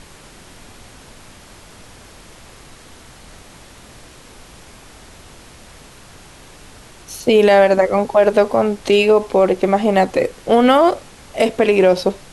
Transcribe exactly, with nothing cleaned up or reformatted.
Sí, la verdad concuerdo contigo porque imagínate, uno es peligroso.